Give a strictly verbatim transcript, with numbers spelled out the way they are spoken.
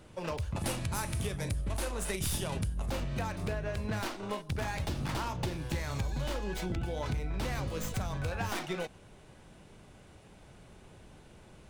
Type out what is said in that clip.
Oh no, I think I've given, my feelings they show. I think I'd better not look back. I've been down a little too long, and now it's time that I get on.